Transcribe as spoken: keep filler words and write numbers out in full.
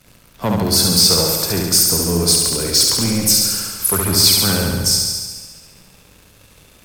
humbles himself, takes the lowest place, pleads for his friends.